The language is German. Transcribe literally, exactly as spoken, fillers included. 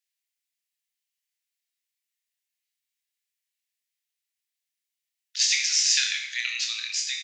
Das Ding ist, es ist ja irgendwie in unseren Instinkten